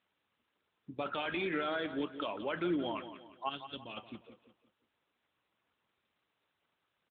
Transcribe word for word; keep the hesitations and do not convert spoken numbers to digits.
Bacardi Rye Vodka. What do you want? Asked the barkeeper.